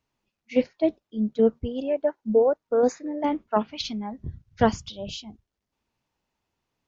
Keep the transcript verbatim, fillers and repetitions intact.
drifted into a period of both personal and professional frustration.